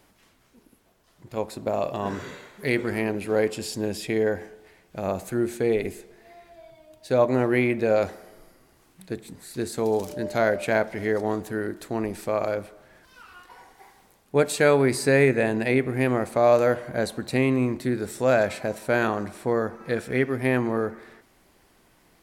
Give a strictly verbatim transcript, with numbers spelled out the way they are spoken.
It talks about um, Abraham's righteousness here uh, through faith. So I'm going to read uh, the, this whole entire chapter here, one through twenty-five. What shall we say then? Abraham our father, as pertaining to the flesh, hath found. For if Abraham were